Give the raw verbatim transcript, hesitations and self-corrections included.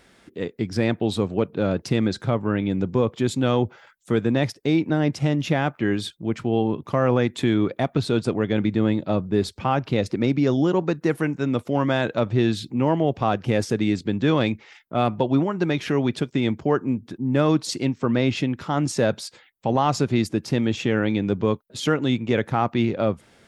examples of what uh, Tim is covering in the book, just know for the next eight, nine, ten chapters, which will correlate to episodes that we're going to be doing of this podcast, it may be a little bit different than the format of his normal podcast that he has been doing, uh, but we wanted to make sure we took the important notes, information, concepts, philosophies that Tim is sharing in the book. Certainly, you can get a copy of